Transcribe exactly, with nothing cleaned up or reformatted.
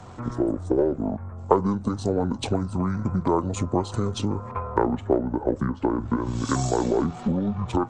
He's not a father. I didn't think someone at twenty-three could be diagnosed with breast cancer. That was probably the healthiest I had been in my life. Will you check